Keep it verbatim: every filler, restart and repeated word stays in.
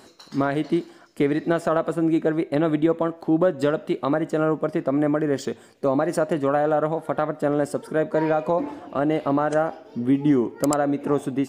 માહિતી કેવી રીતના શાળા પસંદગી કરવી એનો વિડીયો પણ ખૂબ જ ઝડપથી અમારી ચેનલ ઉપરથી તમને મળી રહેશે। તો અમારી સાથે જોડાયેલા રહો, ફટાફટ ચેનલને સબસ્ક્રાઈબ કરી રાખો અને અમારા વિડીયો તમારા મિત્રો સુધી